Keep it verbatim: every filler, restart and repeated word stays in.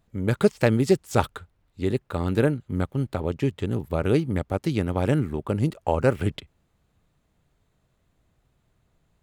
مےٚ کھژ تمہ وز ژکھ ییٚلہ کاندرن مےٚ کُن توجہ دنہٕ ورٲے مےٚ پتہٕ ینہٕ والین لوٗکن ہٕنٛدۍ آرڈر رٔٹۍ۔